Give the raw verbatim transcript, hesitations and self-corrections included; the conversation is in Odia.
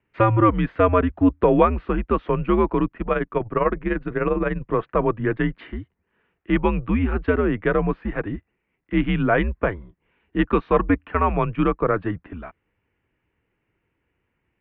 ଆସାମର ମିସାମାରିକୁ ତୱାଙ୍ଗ ସହିତ ସଂଯୋଗ କରୁଥିବା ଏକ ବ୍ରଡ୍ ଗେଜ୍ ରେଳ ଲାଇନ୍ ପ୍ରସ୍ତାବ ଦିଆଯାଇଛି ଏବଂ ଦୁଇ ହଜାର ଏଗାର ମସିହାରେ ଏହି ଲାଇନ୍ ପାଇଁ ଏକ ସର୍ବେକ୍ଷଣ ମଞ୍ଜୁର କରାଯାଇଥିଲା।